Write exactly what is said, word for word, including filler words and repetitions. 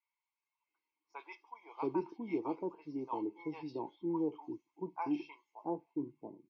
Sa dépouille est rapatriée par le président Ignacio Coutu à Shin Point.